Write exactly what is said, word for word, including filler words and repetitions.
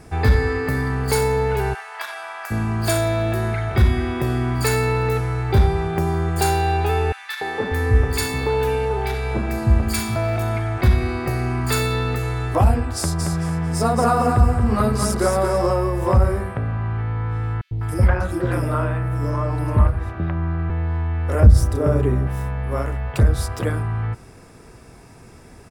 Вальс забрал нас с головой медленной волной, растворив в оркестре.